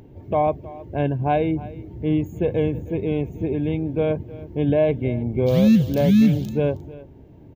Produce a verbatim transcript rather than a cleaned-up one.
top and high ceiling leggings.